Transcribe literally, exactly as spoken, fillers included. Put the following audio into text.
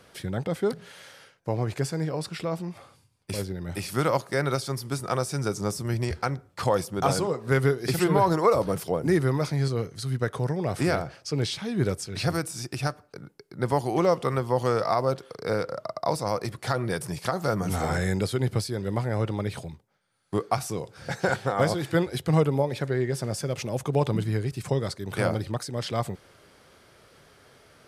Vielen Dank dafür. Warum habe ich gestern nicht ausgeschlafen? Weiß ich, ich nicht mehr. Ich würde auch gerne, dass wir uns ein bisschen anders hinsetzen, dass du mich nicht ankeust mit Ach so, wir, wir, ich, ich will morgen in Urlaub, mein Freund. Nee, wir machen hier so, so wie bei Corona. Ja. So eine Scheibe dazwischen. Ich habe jetzt, ich habe eine Woche Urlaub, dann eine Woche Arbeit äh, außer Haus. Ich kann jetzt nicht krank werden, mein Freund. Nein, das wird nicht passieren. Wir machen ja heute mal nicht rum. Ach so. Weißt du, ich bin, ich bin heute Morgen, ich habe ja hier gestern das Setup schon aufgebaut, damit wir hier richtig Vollgas geben können, ja. damit ich maximal schlafen kann.